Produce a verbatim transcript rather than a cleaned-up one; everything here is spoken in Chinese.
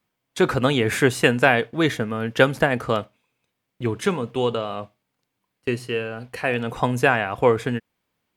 这可能也是现在为什么 Jamstack 有这么多的这些开源的框架呀，或者甚至